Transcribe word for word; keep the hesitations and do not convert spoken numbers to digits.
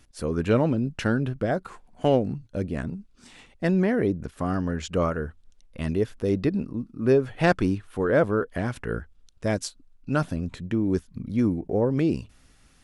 So the gentleman turned back home again and married the farmer's daughter. And if they didn't live happy forever after, that's nothing to do with you or me.